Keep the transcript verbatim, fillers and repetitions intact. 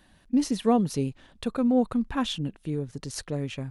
Missus Romsey took a more compassionate view of the disclosure.